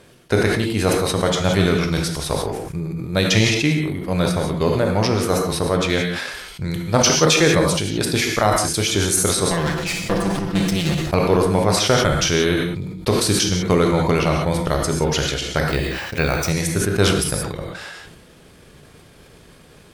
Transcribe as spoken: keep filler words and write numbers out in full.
te techniki zastosować na wiele różnych sposobów. Najczęściej one są wygodne, możesz zastosować je na przykład siedząc, czyli jesteś w pracy, coś cię stresuje, jakiś bardzo trudny klient, albo rozmowa z szefem, czy toksycznym kolegą, koleżanką z pracy, bo przecież takie relacje niestety też występują.